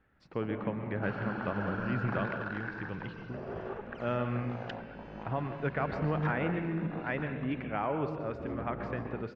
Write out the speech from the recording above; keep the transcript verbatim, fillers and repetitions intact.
toll willkommen geheißen haben. Da nochmal einen Riesendank an die Jungs, die waren echt gut. Ähm, haben, da gab es nur einen, einen Weg raus aus dem Hack Center, das